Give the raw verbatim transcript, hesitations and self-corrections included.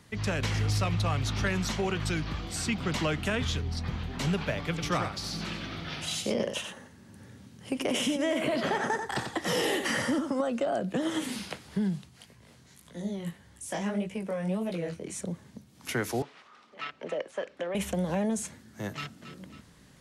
Spectators are sometimes transported to secret locations in the back of trucks. Shit. Who gave you that? Oh my God. Hmm. Yeah. So how many people are in your video that you saw? Three or four. That's it, the ref and the owners? Yeah.